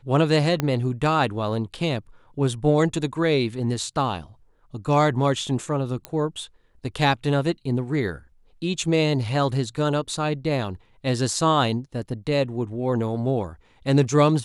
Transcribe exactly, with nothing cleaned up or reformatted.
One of the headmen who died while in camp was borne to the grave in this style. A guard marched in front of the corpse, the captain of it in the rear. Each man held his gun upside down as a sign that the dead would war no more, and the drums